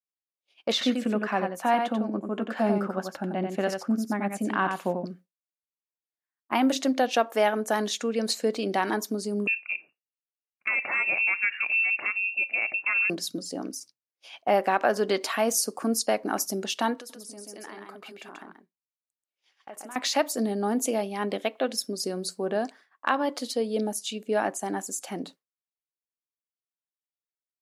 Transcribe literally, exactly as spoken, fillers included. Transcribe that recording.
Er schrieb für lokale Zeitungen und wurde Köln-Korrespondent für das Kunstmagazin Artforum. Ein bestimmter Job während seines Studiums führte ihn dann ans Museum des Museums. Er gab also Details zu Kunstwerken aus dem Bestand des Museums in einen Computer ein. Als Mark Scheps in den neunziger Jahren Direktor des Museums wurde, arbeitete Yilmaz Givio als sein Assistent.